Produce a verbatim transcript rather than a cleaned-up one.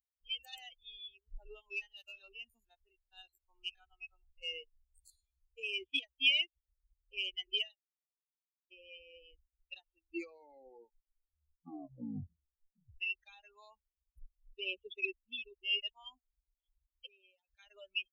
Y un saludo muy grande a toda la audiencia, un placer estar comunicándome con ustedes. Eh, sí, así es, eh, en el día... Eh, gracias. Dio el cargo de subsecretario de eh, a cargo del Ministerio